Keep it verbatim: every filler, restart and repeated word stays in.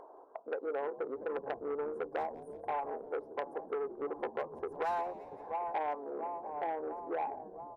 that, you know, that you can look at meanings of death. Um, there's lots of really beautiful books as well. Um, and yeah.